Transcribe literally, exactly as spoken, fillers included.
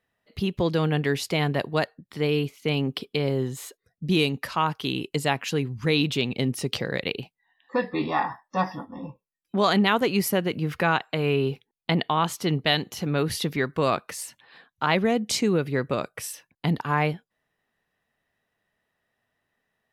people don't understand that what they think is being cocky is actually raging insecurity. Could be, yeah, definitely. Well, and now that you said that you've got a an Austen bent to most of your books, I read two of your books, and I